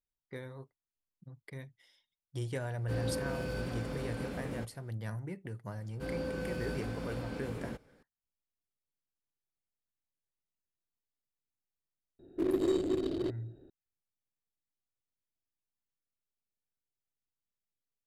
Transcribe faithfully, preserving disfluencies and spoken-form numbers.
Ok, ok. Vậy giờ là mình làm sao? Vậy thì bây giờ theo anh làm sao mình nhận biết được gọi là những cái cái, cái biểu hiện của bệnh học đường ta? Ừ.